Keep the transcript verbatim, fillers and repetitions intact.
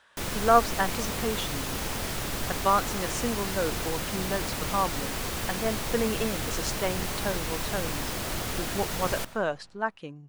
He loves anticipation, advancing a single note or a few notes for harmony, and then filling in the sustained tone or tones with what was at first lacking.